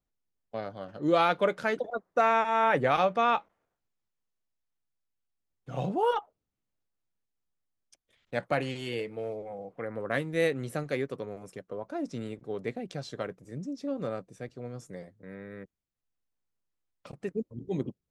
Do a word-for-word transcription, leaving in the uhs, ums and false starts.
はいはいはい。うわー、これ買いたかったー。やば。やば。やっぱり、もう、これもう ライン でに、さんかい言ったと思うんですけど、やっぱ若いうちにこう、でかいキャッシュがあるって全然違うんだなって最近思いますね。うん。買って全部込むと